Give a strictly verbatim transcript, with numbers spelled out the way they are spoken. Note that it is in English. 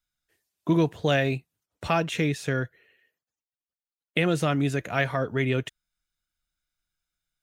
Google Play, Podchaser, Amazon Music, iHeartRadio,